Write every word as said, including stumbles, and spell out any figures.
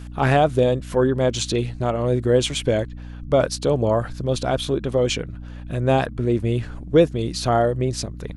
I have then, for your majesty, not only the greatest respect, but still more, the most absolute devotion, and that, believe me, with me, sire, means something.